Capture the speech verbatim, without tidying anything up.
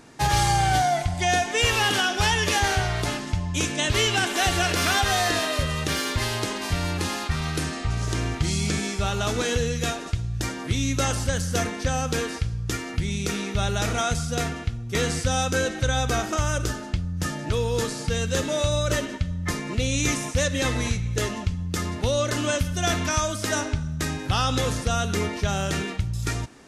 ¡Que viva la huelga y que viva César Chávez! ¡Viva la huelga! ¡Viva César Chávez! ¡Viva la raza que sabe trabajar! No se demoren ni se me agüiten, por nuestra causa vamos a luchar.